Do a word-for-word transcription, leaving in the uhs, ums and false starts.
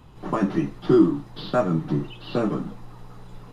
twenty-two seventy-seven.